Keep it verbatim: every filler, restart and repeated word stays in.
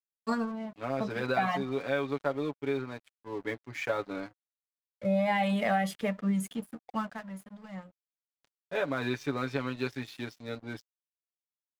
É Nossa, é verdade. Você usou, é, usou cabelo preso, né? Tipo, bem puxado, né? É, aí eu acho que é por isso que ficou com a cabeça doendo. É, mas esse lance realmente de assistir assim,